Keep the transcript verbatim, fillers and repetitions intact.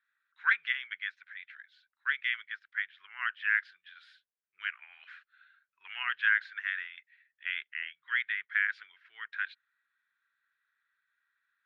Great game against the Patriots. Great game against the Patriots. Lamar Jackson just went off. Lamar Jackson had a, a, a great day passing with four touchdowns.